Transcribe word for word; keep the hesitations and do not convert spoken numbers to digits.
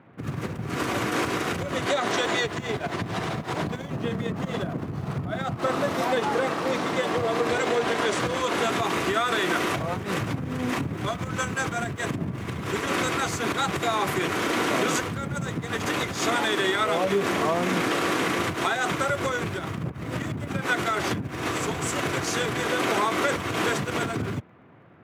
Bu nikah cemiyetiyle, düğün cemiyetiyle hayatlarını birleştiren bu iki genç ömürleri boyunca mesut ve bahtiyar eyle. Ömürlerine bereket, vücutlarına sıhhat ve afiyet, rızıklarına da genişlik ihsan eyle ya Rabbi. Hayatları boyunca birbirlerine karşı sonsuz bir sevgi ve muhabbet beslemelerini